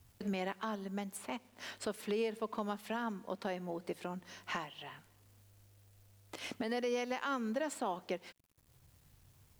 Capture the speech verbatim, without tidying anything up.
ett mer allmänt sätt så fler får komma fram och ta emot ifrån Herren. Men när det gäller andra saker,